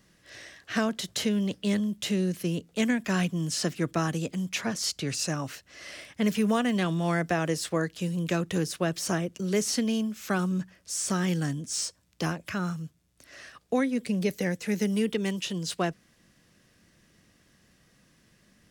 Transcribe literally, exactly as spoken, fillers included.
how to tune into the inner guidance of your body and trust yourself. And if you want to know more about his work, you can go to his website, listening from silence dot com. Or you can get there through the New Dimensions web.